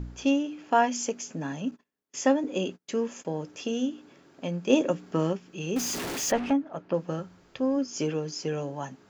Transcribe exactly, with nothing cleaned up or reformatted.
T five six nine seven eight two four T, and date of birth is second October two thousand one.